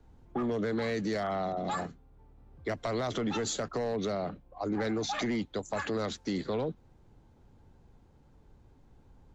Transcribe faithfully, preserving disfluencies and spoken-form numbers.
uno dei media che ha parlato di questa cosa a livello scritto, ho fatto un articolo